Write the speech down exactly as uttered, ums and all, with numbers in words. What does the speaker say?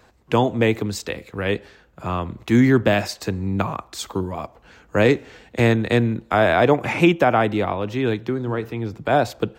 Don't make a mistake, right? Um, do your best to not screw up, right? And and I, I don't hate that ideology. Like, doing the right thing is the best, but